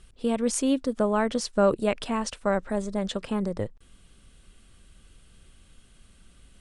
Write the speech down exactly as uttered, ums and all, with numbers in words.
He had received the largest vote yet cast for a presidential candidate.